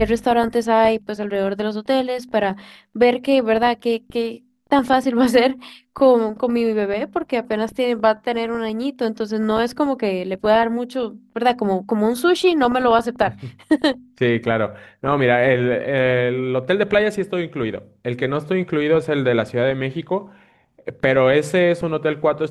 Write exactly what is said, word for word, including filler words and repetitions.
qué restaurantes hay pues alrededor de los hoteles para ver que, ¿verdad? Que, que tan fácil va a ser con, con mi bebé porque apenas tiene, va a tener un añito, entonces no es como que le pueda dar mucho, ¿verdad? Como, como un sushi no me lo va a aceptar. Sí, claro. No, mira, el, el hotel de playa sí estoy incluido. El que no estoy incluido es el de la Ciudad de México, pero ese es un hotel cuatro